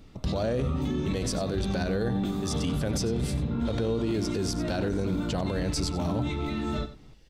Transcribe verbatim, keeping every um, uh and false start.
Play, he makes others better. His defensive ability is, is better than Ja Morant's as well.